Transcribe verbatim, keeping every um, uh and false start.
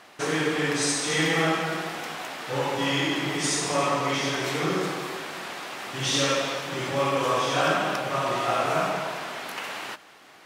President is chairman of the Episcopal Mission Group, Bishop Leopoldo Acian from the